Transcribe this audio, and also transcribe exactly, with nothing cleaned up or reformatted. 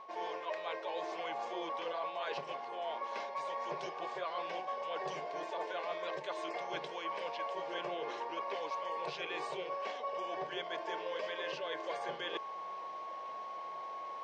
Normal car au fond il faut de la maille, je comprends. Disons qu'il faut tout pour faire un monde. Moi le tout pour ça faire un meurtre car ce tout est trop immonde. J'ai trouvé long le temps où je me rongeais les ongles pour oublier mes démons, aimer les gens et forcer mes